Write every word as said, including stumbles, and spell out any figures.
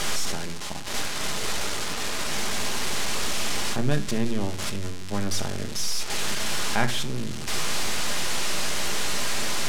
starting point. I met Daniel in Buenos Aires. Actually,